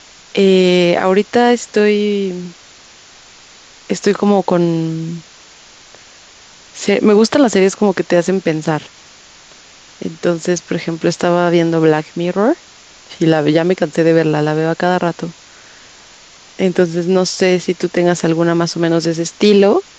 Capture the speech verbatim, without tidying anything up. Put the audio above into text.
Eh, ahorita estoy, estoy como con, se- me gustan las series como que te hacen pensar. Entonces, por ejemplo, estaba viendo Black Mirror y la, ya me cansé de verla, la veo a cada rato. Entonces, no sé si tú tengas alguna más o menos de ese estilo